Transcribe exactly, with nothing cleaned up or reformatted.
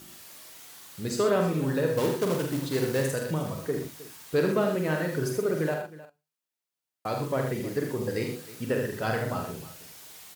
மிசோராமில் உள்ள பௌத்த மதத்தைச் சேர்ந்த சக்மா மக்கள் பெரும்பான்மையான கிறிஸ்தவர்களாக பாகுபாட்டை எதிர்கொண்டதே இதற்கு காரணமாகும்.